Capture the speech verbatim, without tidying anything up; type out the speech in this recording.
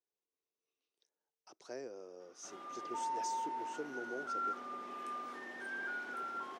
Après, heu, c'est peut-être le s la seu le seul moment où ça peut être